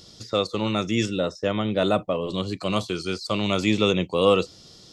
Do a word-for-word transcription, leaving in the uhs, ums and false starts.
Esas son unas islas, se llaman Galápagos, no sé si conoces, es- son unas islas en Ecuador.